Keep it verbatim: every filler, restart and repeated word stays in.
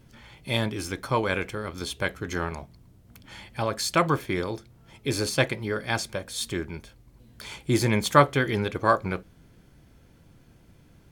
and is the co-editor of the Spectra Journal. Alex Stubberfield is a second-year Aspects student. He's an instructor in the Department of